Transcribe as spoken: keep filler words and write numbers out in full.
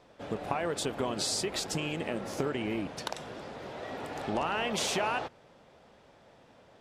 The Pirates have gone sixteen and thirty-eight. Line shot.